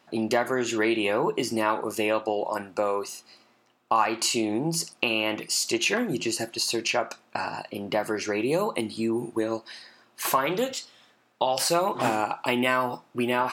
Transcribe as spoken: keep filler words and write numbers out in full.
Endeavors Radio is now available on both iTunes and Stitcher. You just have to search up uh, Endeavors Radio and you will find it. Also, uh, I now we now